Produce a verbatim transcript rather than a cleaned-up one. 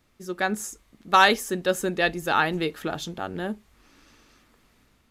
die so ganz weich sind, das sind ja diese Einwegflaschen dann, ne?